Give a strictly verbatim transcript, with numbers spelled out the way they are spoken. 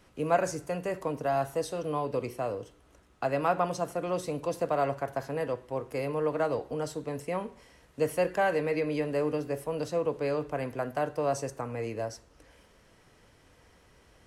y más resistentes contra accesos no autorizados. Además, vamos a hacerlo sin coste para los cartageneros, porque hemos logrado una subvención de cerca de medio millón de euros de fondos europeos para implantar todas estas medidas.